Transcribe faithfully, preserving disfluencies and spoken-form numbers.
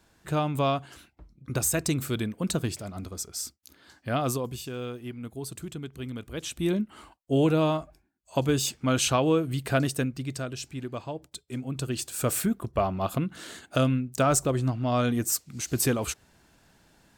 kam, war, das Setting für den Unterricht ein anderes ist. Ja, also ob ich äh, eben eine große Tüte mitbringe mit Brettspielen oder ob ich mal schaue, wie kann ich denn digitale Spiele überhaupt im Unterricht verfügbar machen. Ähm, da ist, glaube ich, nochmal jetzt speziell auf